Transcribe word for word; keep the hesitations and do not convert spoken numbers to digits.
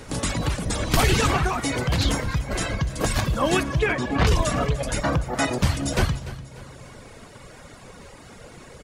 No escape!